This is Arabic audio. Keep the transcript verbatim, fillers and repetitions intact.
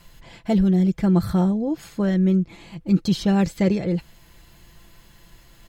هل هنالك مخاوف من انتشار سريع للحالة؟